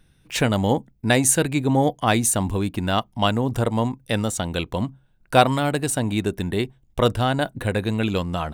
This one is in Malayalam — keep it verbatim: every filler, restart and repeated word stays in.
ക്ഷണമോ നൈസർഗികമോ ആയി സംഭവിക്കുന്ന മനോധർമ്മം എന്ന സങ്കൽപ്പം കർണാടക സംഗീതത്തിന്റെ പ്രധാന ഘടകങ്ങളിലൊന്നാണ്.